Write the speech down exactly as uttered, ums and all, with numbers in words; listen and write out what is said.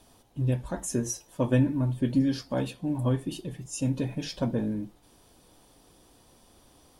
In der Praxis verwendet man für diese Speicherung häufig effiziente Hash-Tabellen.